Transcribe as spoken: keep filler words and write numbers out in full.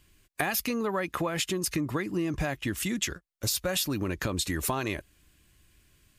Asking the right questions can greatly impact your future, especially when it comes to your finance.